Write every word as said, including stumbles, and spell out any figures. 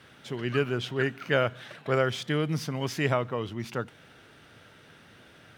That's what we did this week uh, with our students, and we'll see how it goes. We start